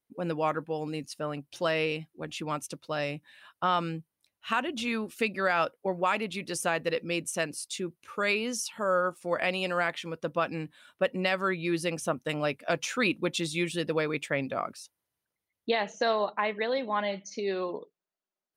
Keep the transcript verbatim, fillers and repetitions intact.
when the water bowl needs filling, play when she wants to play. Um, how did you figure out, or why did you decide that it made sense to praise her for any interaction with the button, but never using something like a treat, which is usually the way we train dogs? Yeah, so I really wanted to